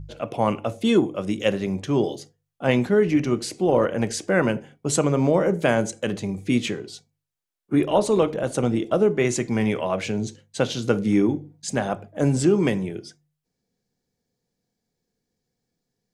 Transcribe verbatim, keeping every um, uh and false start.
upon a few of the editing tools. I encourage you to explore and experiment with some of the more advanced editing features. We also looked at some of the other basic menu options such as the View, Snap, and Zoom menus.